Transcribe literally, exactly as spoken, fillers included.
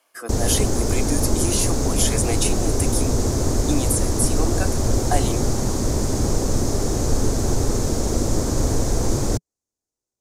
отношения придают еще большее значение таким инициативам, как Олимп.